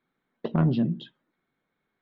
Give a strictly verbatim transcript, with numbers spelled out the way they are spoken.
Tangent